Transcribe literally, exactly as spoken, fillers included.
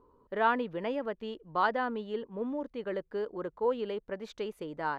ராணி வினயவதி பாதாமியில் மும்மூர்த்திகளுக்கு ஒரு கோயிலை பிரதிஷ்டை செய்தார்.